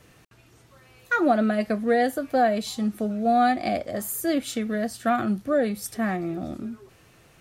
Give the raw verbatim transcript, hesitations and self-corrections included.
I want to make a reservation for one at a sushi restaurant in Brucetown.